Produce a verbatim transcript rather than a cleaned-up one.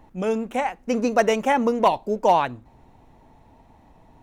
มึงแค่จริงๆประเด็นแค่มึงบอกกูก่อน